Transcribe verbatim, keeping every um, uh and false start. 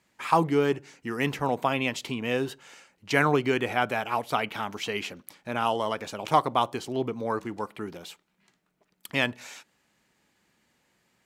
how good your internal finance team is, generally good to have that outside conversation. And I'll, uh, like I said, I'll talk about this a little bit more if we work through this. And